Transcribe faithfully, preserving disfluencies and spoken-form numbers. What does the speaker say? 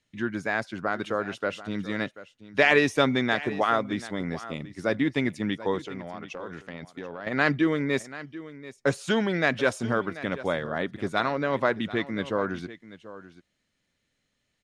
disasters by the Chargers special teams unit, that is something that could wildly swing this game, because I do think it's going to be closer than a lot of Chargers fans feel, right? And I'm doing this assuming that Justin Herbert's going to play, right? Because I don't know if I'd be picking the Chargers